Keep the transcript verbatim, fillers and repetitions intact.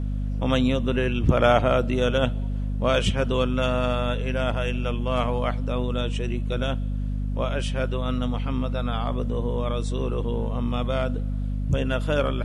ومن يضلل فلا هادي له وأشهد أن لا إله إلا الله وحده لا شريك له وأشهد أن محمدا عبده ورسوله أما بعد فإن خير